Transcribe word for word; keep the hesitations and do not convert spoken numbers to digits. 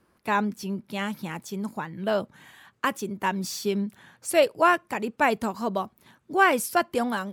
甘真惊吓，真烦恼，啊真担心，所以我甲你拜托好无？我的雪中红